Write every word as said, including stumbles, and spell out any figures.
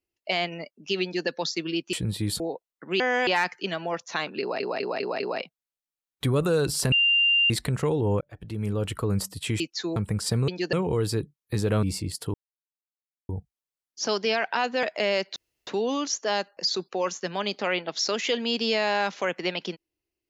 and giving you the possibility to react in a more timely way. way, way, way, way. Do other centers control or epidemiological institutions do something similar, or is it is it only C D C's tool? So there are other uh, tools that supports the monitoring of social media for epidemic